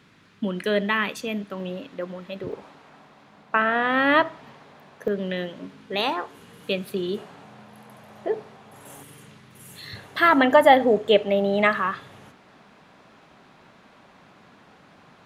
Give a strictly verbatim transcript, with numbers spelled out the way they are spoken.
หมุนเกินได้เช่นตรงนี้เดี๋ยวหมุนให้ดูปั๊บครึ่งหนึ่งแล้วเปลี่ยนสีภาพมันก็จะถูกเก็บในนี้นะคะ